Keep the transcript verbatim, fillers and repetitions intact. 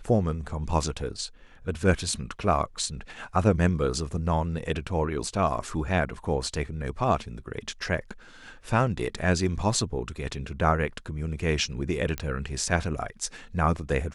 foreman compositors, advertisement clerks, and other members of the non-editorial staff, who had, of course, taken no part in the great trek, found it as impossible to get into direct communication with the editor and his satellites, now that they had